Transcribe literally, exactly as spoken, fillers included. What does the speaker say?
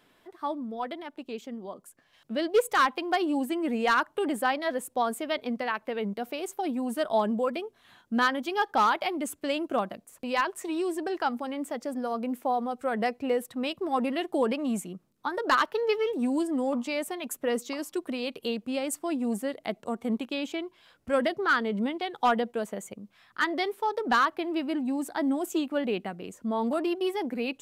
how modern application works. We'll be starting by using React to design a responsive and interactive interface for user onboarding, managing a cart and displaying products. React's reusable components such as login form or product list make modular coding easy. On the backend, we will use Node.js and Express.js to create A P Is for user authentication, product management and order processing. And then for the backend, we will use a NoSQL database. MongoDB is a great